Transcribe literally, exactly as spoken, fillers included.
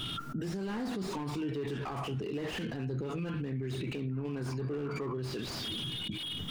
This alliance was consolidated after the election and the government members became known as Liberal Progressives.